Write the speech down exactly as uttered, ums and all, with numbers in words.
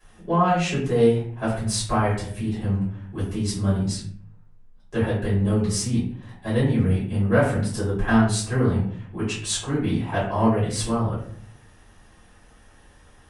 Why should they have conspired to feed him with these moneys? There had been no deceit, at any rate in reference to the pound sterling which Scrooby had already swallowed.